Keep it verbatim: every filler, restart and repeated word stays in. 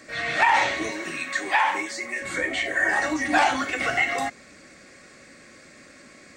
will lead to an amazing adventure. I told you I'm looking for Echo.